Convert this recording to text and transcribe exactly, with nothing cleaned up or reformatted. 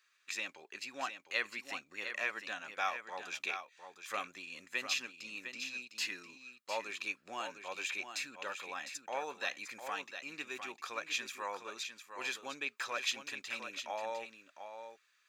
Example, if you want Example, everything you want we have everything ever done about Baldur's Gate, Baldur's from Gate, the invention of D and D to Baldur's Gate one, Baldur's Gate two, Dark Alliance, all of that, you can find individual collections for all of those, or just one big collection containing all